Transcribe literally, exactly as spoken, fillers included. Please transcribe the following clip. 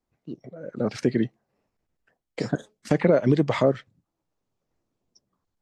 لو تفتكري. ك- فاكره امير البحار؟